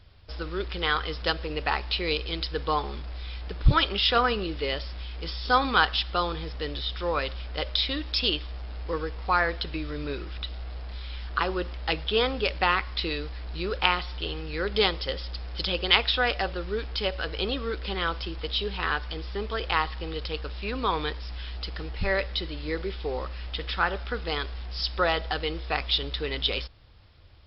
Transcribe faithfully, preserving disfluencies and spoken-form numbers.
The root canal is dumping the bacteria into the bone. The point in showing you this is so much bone has been destroyed that two teeth were required to be removed. I would again get back to you asking your dentist to take an x-ray of the root tip of any root canal teeth that you have and simply ask him to take a few moments to compare it to the year before to try to prevent spread of infection to an adjacent